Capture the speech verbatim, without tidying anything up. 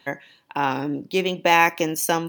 um, giving back in some